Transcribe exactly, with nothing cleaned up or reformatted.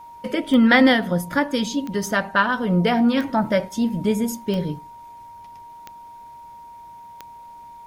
C'était une manœuvre stratégique de sa part, une dernière tentative désespérée.